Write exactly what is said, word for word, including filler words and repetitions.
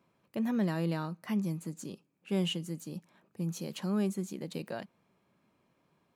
跟他们聊一聊看见自己、认识自己并且成为自己的这个